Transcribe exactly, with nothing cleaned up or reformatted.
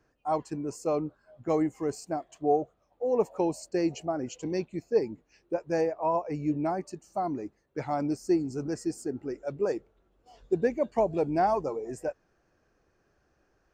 out in the sun, going for a snapped walk, all of course stage managed to make you think that they are a united family behind the scenes, and this is simply a blip. The bigger problem now though is that